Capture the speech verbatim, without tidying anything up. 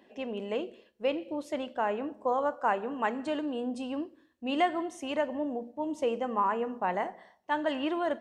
இல்லை. வெண்பூசணிக்காயும் கோவக்காயும் மஞ்சளும் இஞ்சியும் மிளகும் சீரகமும் உப்பும் செய்த மாயம் பல. தங்கள் இருவருக்கும்